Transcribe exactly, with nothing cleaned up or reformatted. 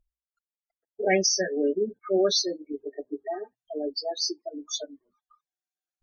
L'any següent fou ascendit a capità de l'exèrcit de Luxemburg.